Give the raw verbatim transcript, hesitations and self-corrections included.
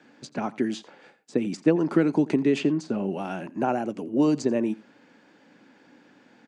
Doctors say he's still in critical condition, so uh, not out of the woods in any